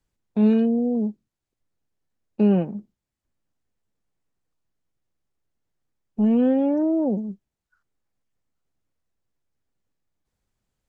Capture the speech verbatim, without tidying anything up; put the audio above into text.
음, 음, 음,